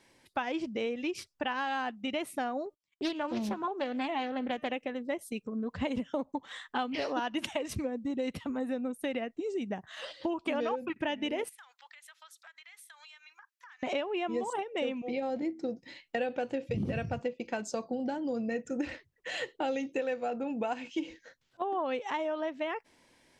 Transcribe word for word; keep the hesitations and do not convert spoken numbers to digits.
pais deles para a direção e não me chamar o meu, né? Aí eu lembrei até daquele versículo, meu cairão ao meu lado e desce à direita, mas eu não seria atingida. Porque meu eu não fui para a direção, porque se eu fosse para a direção ia me matar, né? Eu ia, ia morrer mesmo. O pior de tudo. Era para ter feito, era para ter ficado só com o Danone, né? Tudo, além de ter levado um barque. Oi, aí eu levei a